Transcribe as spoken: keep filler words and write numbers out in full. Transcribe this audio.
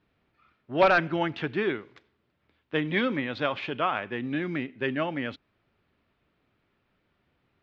what I'm going to do. They knew me as El Shaddai. They knew me, they know me as